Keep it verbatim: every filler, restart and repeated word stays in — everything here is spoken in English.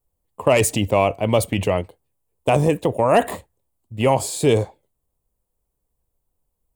Christ, he thought, I must be drunk. Does it work? Bien sûr.